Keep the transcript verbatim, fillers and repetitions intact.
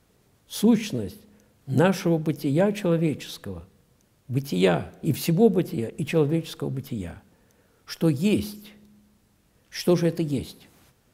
Сущность нашего бытия человеческого, бытия и всего бытия, и человеческого бытия. Что есть? Что же это есть?